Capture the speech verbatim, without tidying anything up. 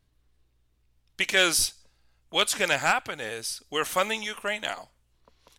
Because what's going to happen is we're funding Ukraine now.